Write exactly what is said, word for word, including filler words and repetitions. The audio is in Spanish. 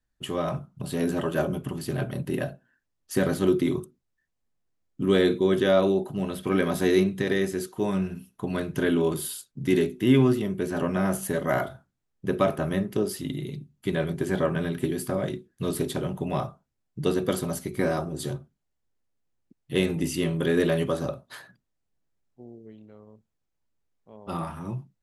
a, no sé, desarrollarme profesionalmente ya, ser resolutivo. Luego ya hubo como unos problemas ahí de intereses con, como entre los directivos y empezaron a cerrar departamentos y finalmente cerraron en el que yo estaba y nos echaron como a doce personas que quedábamos ya en diciembre del año pasado. Uy, no. Oh. Ajá.